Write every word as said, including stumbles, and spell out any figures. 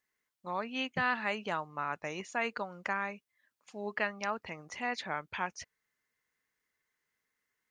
我依家喺油麻地西貢街，附近有停車場泊車